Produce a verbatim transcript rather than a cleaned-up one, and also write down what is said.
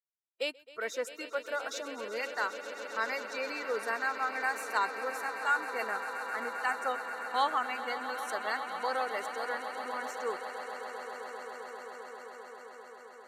एक प्रशस्तीपत्र अशें म्हणूं येता. हांवें जेरी रोझाना वांगडा सात वर्सां काम केलां आनी ताचो हो हांवें केल्लो सगळ्यांत बरो रेस्टॉरंट पुरवण स्टोर.